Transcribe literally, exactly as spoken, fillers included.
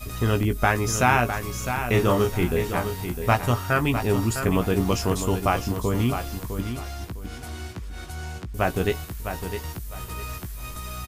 سناریوی بنی صدر ادامه پیدا کرد و تا همین امروز که ما داریم با شما صحبت میکنیم و داره و داره